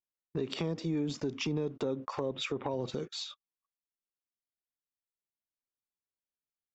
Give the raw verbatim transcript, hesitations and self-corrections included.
They can't use the Gina Doug clubs for politics.